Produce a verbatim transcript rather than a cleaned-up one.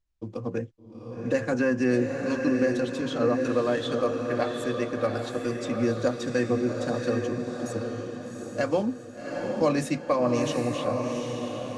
বলতে হবে। দেখা যায় যে নতুন ব্যাচ আসছে, সারা রাতের বেলা এসে তাদেরকে ডাকছে, ডেকে তাদের সাথে হচ্ছে গিয়ে যাচ্ছে তাই ভাবে হচ্ছে আচার-আচরণ করতেছে এবং কলে সিট পাওয়া নিয়ে সমস্যা।